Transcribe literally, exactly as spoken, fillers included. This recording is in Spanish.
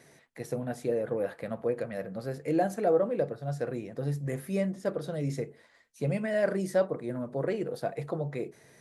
que está en una silla de ruedas, que no puede caminar. Entonces, él lanza la broma y la persona se ríe. Entonces, defiende a esa persona y dice, si a mí me da risa, porque yo no me puedo reír. O sea, es como que